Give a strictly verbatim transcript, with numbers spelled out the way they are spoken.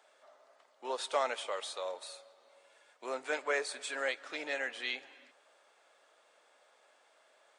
We'll astonish ourselves. We'll invent ways to generate clean energy.